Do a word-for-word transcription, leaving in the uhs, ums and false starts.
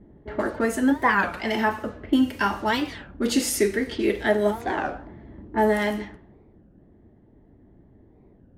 turquoise in the back, and they have a pink outline, which is super cute. I love that. And then